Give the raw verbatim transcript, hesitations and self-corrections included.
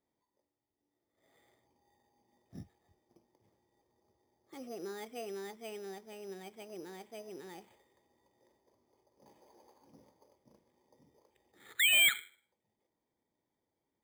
I hate my life, I hate my life, I hate my life, I hate my life, I hate my life, I hate my life.